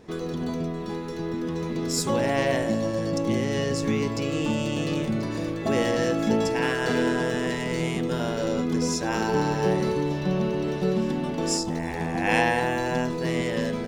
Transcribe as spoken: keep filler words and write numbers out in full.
Sweat is redeemed with the time of the scythe. The staff and